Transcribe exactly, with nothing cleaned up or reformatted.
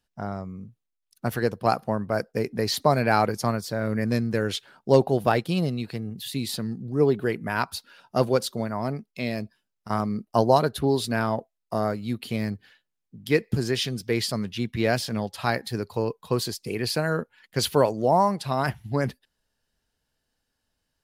um, I forget the platform, but they, they spun it out. It's on its own. And then there's Local Viking, and you can see some really great maps of what's going on. And um, a lot of tools now, uh, you can get positions based on the G P S, and it'll tie it to the clo- closest data center. Because for a long time, when